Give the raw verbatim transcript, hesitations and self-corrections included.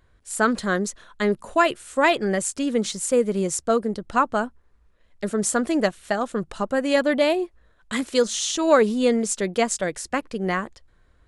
Sometimes I am quite frightened that Stephen should say that he has spoken to Papa. And from something that fell from Papa the other day, I feel sure he and Mister Guest are expecting that.